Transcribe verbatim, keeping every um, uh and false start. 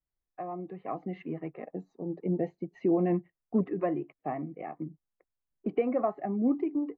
ähm, durchaus eine schwierige ist und Investitionen gut überlegt sein werden. Ich denke, was ermutigend